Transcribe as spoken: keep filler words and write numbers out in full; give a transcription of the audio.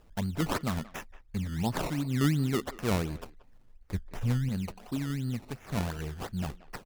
On this night, in a mossy moonlit glade, the king and queen of the fairies met.